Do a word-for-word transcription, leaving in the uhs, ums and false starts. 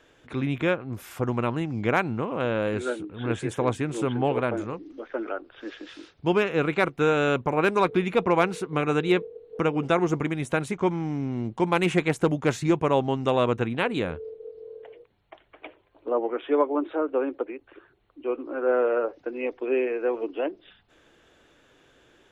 Clínica fenomenalment gran, no? Eh, és gran, unes sí, instal·lacions sí, sí. molt grans, no? Bastant grans, sí, sí, sí. Molt bé, eh, Ricard, eh, parlarem de la clínica, però abans m'agradaria preguntar-vos en primera instància com, com va néixer aquesta vocació per al món de la veterinària. La vocació va començar de ben petit. Jo era, tenia poder deu o dotze anys